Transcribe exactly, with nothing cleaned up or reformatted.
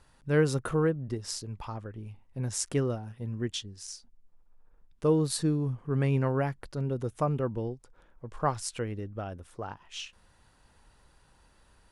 There is a Charybdis in poverty, and a Scylla in riches. Those who remain erect under the thunderbolt are prostrated by the flash.